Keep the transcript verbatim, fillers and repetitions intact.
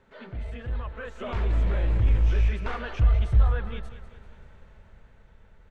Cinema bez sami sme, bezvýznamné články stavebníc.